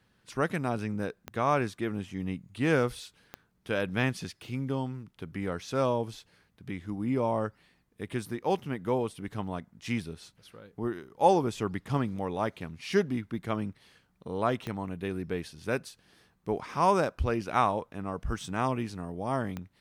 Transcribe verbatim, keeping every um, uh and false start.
It's recognizing that God has given us unique gifts to advance his kingdom, to be ourselves, to be who we are, because the ultimate goal is to become like Jesus. That's right. We're, all of us are becoming more like him, should be becoming like him on a daily basis. That's, but how that plays out in our personalities and our wiring